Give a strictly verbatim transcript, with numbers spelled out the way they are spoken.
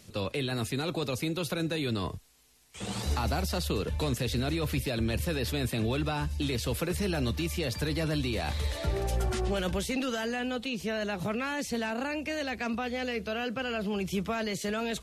En la Nacional cuatrocientos treinta y uno. Adarsa Sur, concesionario oficial Mercedes-Benz en Huelva, les ofrece la noticia estrella del día. Bueno, pues sin duda la noticia de la jornada es el arranque de la campaña electoral para las municipales. Se lo han